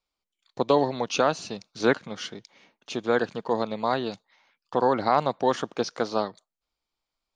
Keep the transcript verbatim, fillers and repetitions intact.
По довгому часі, зиркнувши, чи в дверях нікого немає, король Гано пошепки сказав: